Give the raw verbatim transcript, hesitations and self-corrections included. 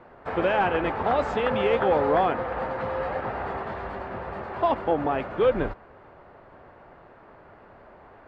for that, and it cost San Diego a run. Oh, my goodness.